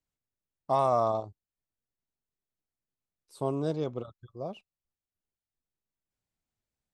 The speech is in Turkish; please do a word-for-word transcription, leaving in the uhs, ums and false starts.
Aa, sonra nereye bırakıyorlar?